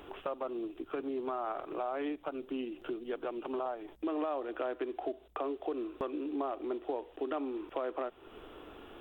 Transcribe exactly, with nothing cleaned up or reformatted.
สถาบันที่เคยมีมาหลายพันปีถูกเหยียบย่ำทำลายเมืองลาวได้กลายเป็นคุกขังคนส่วนมากมันพวกผู้นำฝ่ายพระ